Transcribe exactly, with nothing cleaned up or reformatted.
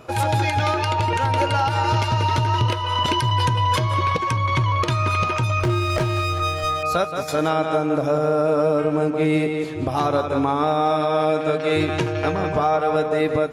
सत सनातन धर्म की, भारत माता की, नमः पार्वती।